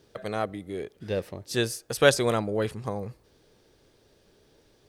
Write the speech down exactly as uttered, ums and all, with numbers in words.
and I'll be good. Definitely. Just especially when I'm away from home.